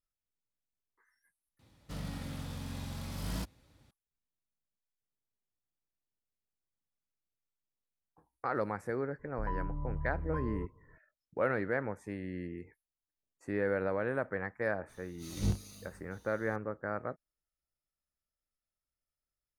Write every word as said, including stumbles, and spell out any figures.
Ah, lo más seguro es que nos vayamos con Carlos y bueno, y vemos si, si de verdad vale la pena quedarse y, y así no estar viajando a cada rato.